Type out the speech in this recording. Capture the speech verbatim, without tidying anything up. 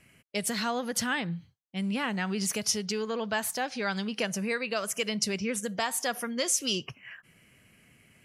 it's a hell of a time. And yeah, now we just get to do a little best of here on the weekend. So here we go. Let's get into it. Here's the best of from this week.